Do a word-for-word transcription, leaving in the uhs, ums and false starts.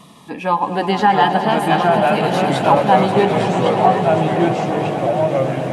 Genre, bah déjà l'adresse, je suis en plein milieu du